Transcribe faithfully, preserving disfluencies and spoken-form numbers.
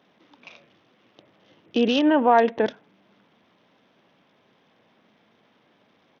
ирина вальтер